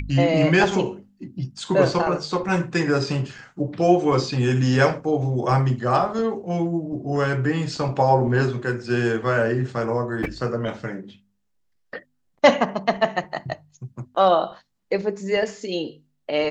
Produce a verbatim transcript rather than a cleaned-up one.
E, é, e mesmo, assim, desculpa, só para só para entender, assim, o povo, assim, ele é um povo amigável ou, ou é bem São Paulo mesmo, quer dizer, vai aí, faz logo e sai da minha frente? Ó, eu vou dizer assim,